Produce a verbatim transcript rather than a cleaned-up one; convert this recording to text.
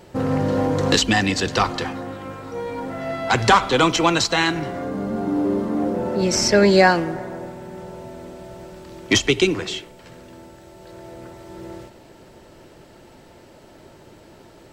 This man needs a doctor. A doctor, don't you understand? You're so young. You speak English?